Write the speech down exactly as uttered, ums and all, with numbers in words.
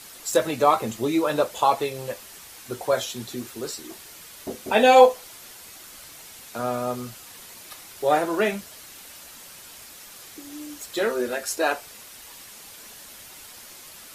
Stephanie Dawkins, will you end up popping the question to Felicity? I know. Um, well, I have a ring. It's generally the next step.